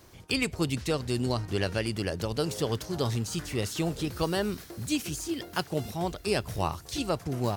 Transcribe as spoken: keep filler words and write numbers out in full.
Et les producteurs de noix de la vallée de la Dordogne se retrouvent dans une situation qui est quand même difficile à comprendre et à croire. Qui va pouvoir